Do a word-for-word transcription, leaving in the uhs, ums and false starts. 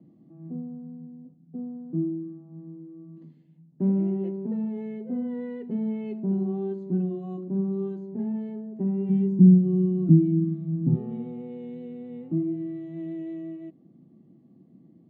Et benedictus fructus ventris tui,